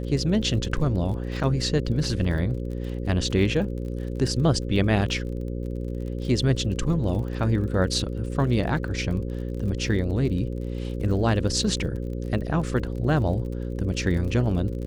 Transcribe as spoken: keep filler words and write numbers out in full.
He has mentioned to Twemlow how he said to Missus Veneering, "Anastasia, this must be a match." He has mentioned to Twemlow how he regards Sophronia Akersham, the mature young lady, in the light of a sister, and Alfred Lammel, the mature young gentleman,